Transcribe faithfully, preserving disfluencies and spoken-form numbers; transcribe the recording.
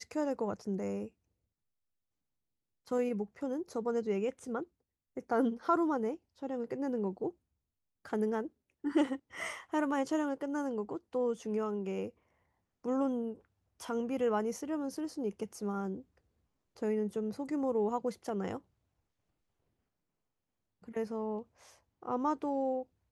시켜야 될 것 같은데, 저희 목표는 저번에도 얘기했지만, 일단 하루 만에 촬영을 끝내는 거고, 가능한 하루 만에 촬영을 끝나는 거고, 또 중요한 게, 물론 장비를 많이 쓰려면 쓸 수는 있겠지만, 저희는 좀 소규모로 하고 싶잖아요. 그래서 아마도